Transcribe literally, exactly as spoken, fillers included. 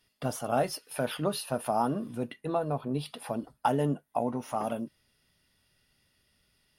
Das Reißverschlussverfahren wird immer noch nicht von allen Autofahrern